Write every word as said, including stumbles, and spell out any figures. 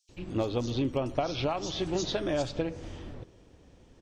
Nós vamos implantar já no segundo semestre